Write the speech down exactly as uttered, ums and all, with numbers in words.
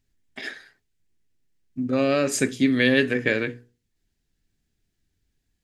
Nossa, que merda, cara.